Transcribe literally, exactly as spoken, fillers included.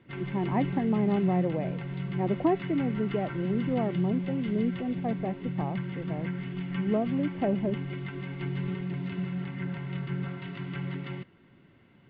I turn mine on right away. Now the question is we get when we do our monthly LinkedIn Trifecta talks with our lovely co-host